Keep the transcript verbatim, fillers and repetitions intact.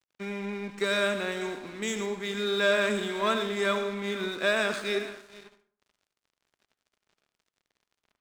كان يؤمن بالله واليوم الآخر